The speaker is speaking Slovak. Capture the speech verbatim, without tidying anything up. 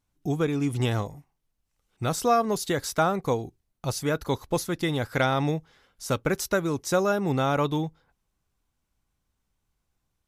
uverili v neho. Na slávnostiach stánkov a sviatkoch posvetenia chrámu sa predstavil celému národu